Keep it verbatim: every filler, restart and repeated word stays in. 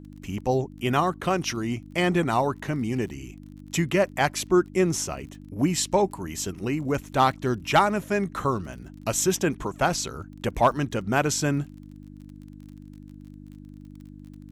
people in our country and in our community. To get expert insight, we spoke recently with Doctor Jonathan Kerman, Assistant Professor, Department of Medicine,